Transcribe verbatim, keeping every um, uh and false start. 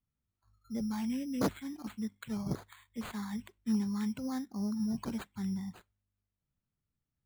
The binary division of the clause results in a one-to-one or more correspondence.